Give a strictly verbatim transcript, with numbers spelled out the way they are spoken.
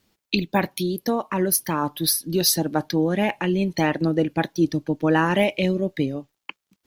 Il partito ha lo status di osservatore all'interno del Partito Popolare Europeo.